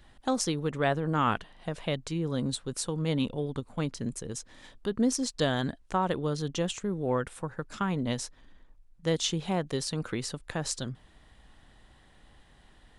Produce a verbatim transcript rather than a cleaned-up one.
Elsie would rather not have had dealings with so many old acquaintances, but Missus Dunn thought it was a just reward for her kindness that she had this increase of custom.